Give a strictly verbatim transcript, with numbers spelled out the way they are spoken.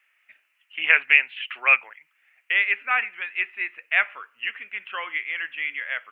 He has been struggling. It's not he's been. It's his effort. You can control your energy and your effort.